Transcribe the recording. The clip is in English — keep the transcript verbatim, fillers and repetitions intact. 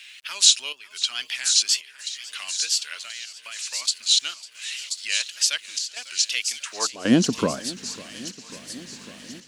How slowly the time passes here, encompassed as I am by frost and snow. Yet a second step is taken toward my enterprise.